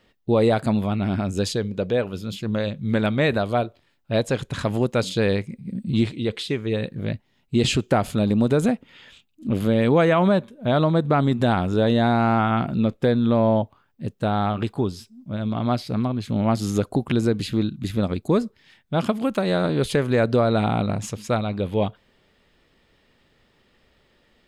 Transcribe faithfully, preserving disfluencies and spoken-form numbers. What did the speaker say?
הוא היה כמובן זה שמדבר וזה שמלמד, אבל היה צריך את החברותא שיקשיב ויהיה שותף ללימוד הזה, והוא היה עומד, היה לומד בעמידה, זה היה נותן לו את הריכוז, הוא היה ממש, אמר לי שהוא ממש זקוק לזה בשביל, בשביל הריכוז, והחברותא היה יושב לידו על הספסל הגבוה,